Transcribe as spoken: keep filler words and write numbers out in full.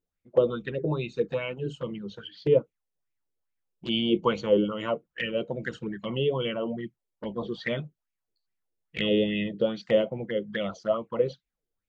Cuando él tiene como diecisiete años, su amigo se suicida. Y pues él no era, era como que su único amigo, él era muy poco social. Eh, entonces queda como que devastado por eso.